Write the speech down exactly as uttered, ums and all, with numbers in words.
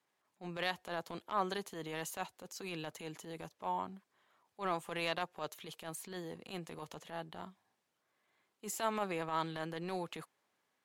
Hon berättar att hon aldrig tidigare sett ett så illa tilltygat barn och de får reda på att flickans liv inte gått att rädda. I samma veva anländer Nour till